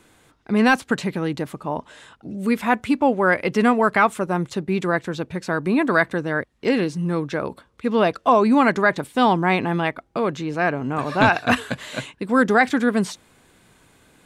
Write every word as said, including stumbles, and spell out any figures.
I mean, that's particularly difficult. We've had people where it didn't work out for them to be directors at Pixar. Being a director there, it is no joke. People are like, oh, you want to direct a film, right? And I'm like, oh, geez, I don't know that. Like, we're a director-driven